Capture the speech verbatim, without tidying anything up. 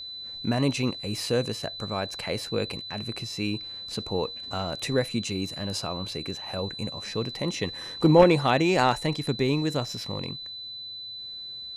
managing a service that provides casework and advocacy support uh, to refugees and asylum seekers held in offshore detention. Good morning, Heidi. Uh, thank you for being with us this morning.